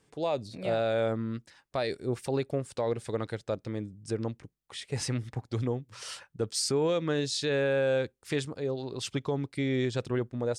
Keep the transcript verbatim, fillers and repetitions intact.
pulado. Yeah. Um, pá, eu, eu falei com um fotógrafo, agora não quero estar também de dizer o nome porque esqueci-me um pouco do nome da pessoa, mas uh, fez, ele, ele explicou-me que já trabalhou para uma